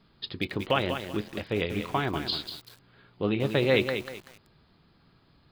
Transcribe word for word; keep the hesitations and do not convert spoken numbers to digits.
to be compliant with F A A requirements. Well, the F A A